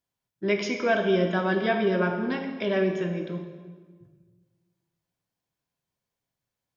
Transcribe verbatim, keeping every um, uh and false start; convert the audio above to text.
Lexiko argia eta baliabide bakunak erabiltzen ditu.